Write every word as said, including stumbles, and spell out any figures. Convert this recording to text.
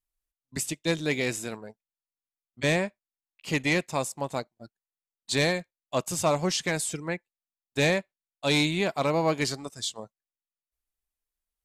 Bisikletle gezdirmek. B. Kediye tasma takmak. C. Atı sarhoşken sürmek. D. Ayıyı araba bagajında taşımak.